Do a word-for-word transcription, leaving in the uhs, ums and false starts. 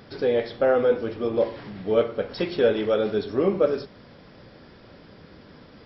Interesting experiment which will not work particularly well in this room, but it's